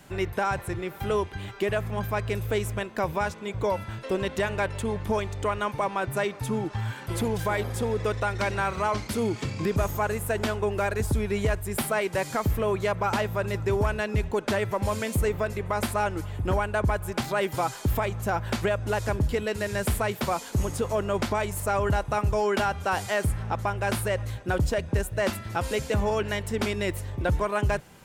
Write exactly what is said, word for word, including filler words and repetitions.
Ni thoughts ni flop, get off my fucking face man, Kavashnikov. Tonetanga two point, twanampa mazai two. Two by two, dotanga na round two. Ndiba farisa nyongo ngari swiri ya ziside. Ka flow yaba Ivan ni the one niko diver. Moment saver ndiba sanui, no wonder bazi driver. Fighter, rap like I'm killing in a cypher. Mutu ono baisa, uratanga urata S, apanga Z. Now check the stats, I played the whole ninety minutes. Ndakoranga